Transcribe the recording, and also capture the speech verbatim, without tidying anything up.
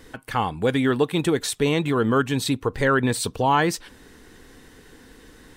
dot com. Whether you're looking to expand your emergency preparedness supplies,